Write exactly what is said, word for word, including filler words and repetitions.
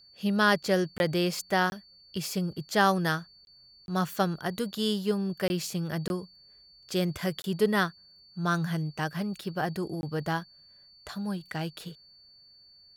ꯍꯤꯃꯥꯆꯜ ꯄ꯭ꯔꯗꯦꯁꯇ ꯏꯁꯤꯡ ꯏꯆꯥꯎꯅ ꯃꯐꯝ ꯑꯗꯨꯒꯤ ꯌꯨꯝ ꯀꯩꯁꯤꯡ ꯑꯗꯨ ꯆꯦꯟꯊꯈꯤꯗꯨꯅ ꯃꯥꯡꯍꯟ ꯇꯥꯛꯍꯟꯈꯤꯕ ꯑꯗꯨ ꯎꯕꯗ ꯊꯃꯣꯏ ꯀꯥꯏꯈꯤ ꯫